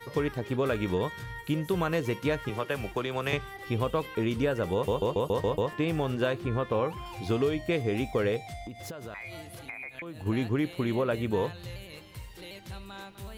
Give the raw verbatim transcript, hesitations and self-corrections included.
কৰি থাকিব লাগিব কিন্তু মানে যেতিয়া সিহঁতে মুকলি মনে সিহঁতক এৰি দিয়া যাব তেই মন যায় সিহঁতৰ জলৈকে হেৰি কৰে ইচ্ছা যায় ঘূৰি ঘূৰি ফুৰিব লাগিব